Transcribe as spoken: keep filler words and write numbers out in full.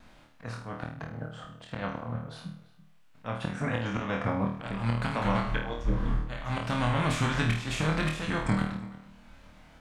Discord'a gidemiyorsun, şey yapamıyorsun. Ne yapacaksın? Elizabeth bakalım. Ama tamam. Ama tamam ama şöyle de bir şey, şöyle de bir şey yok mu?